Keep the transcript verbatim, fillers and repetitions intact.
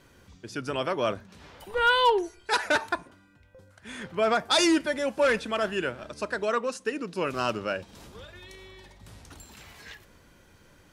Desci o dezenove agora. Não! Vai, vai. Aí, peguei o punch, maravilha. Só que agora eu gostei do tornado, velho.